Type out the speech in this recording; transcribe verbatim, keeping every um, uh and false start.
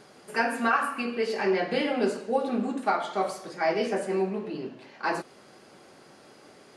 ist ganz maßgeblich an der Bildung des roten Blutfarbstoffs beteiligt, das Hämoglobin. Also